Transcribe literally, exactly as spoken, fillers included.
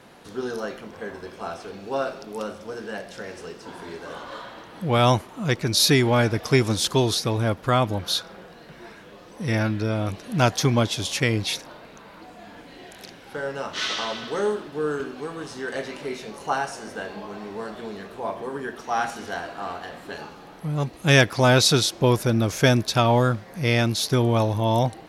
Really like compared to the classroom? What was what did that translate to for you then? Well, I can see why the Cleveland schools still have problems, and uh, not too much has changed. Fair enough. Um, where were where was your education classes then when you weren't doing your co-op? Where were your classes at uh, at Fenn? Well, I had classes both in the Fenn Tower and Stillwell Hall.